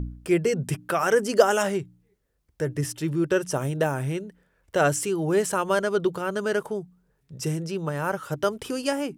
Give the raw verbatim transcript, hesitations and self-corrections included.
केॾे धिकार जी ॻाल्हि आहे त डिस्ट्रीब्यूटर चाहींदा आहिनि त असीं उहे सामान बि दुकान में रखूं, जंहिं जी मयार ख़तम थी वई आहे।